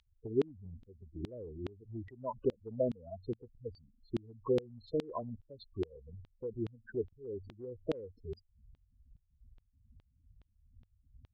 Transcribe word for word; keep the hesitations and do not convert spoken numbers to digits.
The reason for the delay was that he could not get the money out of the peasants who had grown so untrustworthy that he had to appeal to the authorities.